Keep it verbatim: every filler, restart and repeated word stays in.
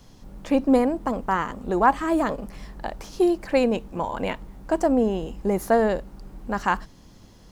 ทรีทเมนต์ต่างๆหรือว่าถ้าอย่างที่คลินิกหมอเนี่ยก็จะมีเลเซอร์นะคะ